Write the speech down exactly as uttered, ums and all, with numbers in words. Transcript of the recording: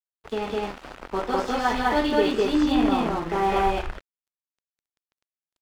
今年は一人で新年を迎え